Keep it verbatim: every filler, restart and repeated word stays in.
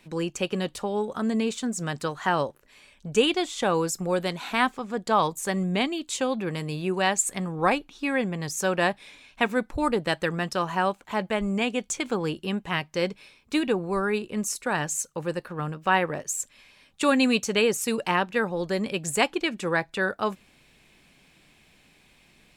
taken a toll on the nation's mental health. Data shows more than half of adults and many children in the U S and right here in Minnesota have reported that their mental health had been negatively impacted due to worry and stress over the coronavirus. Joining me today is Sue Abderholden, Executive Director of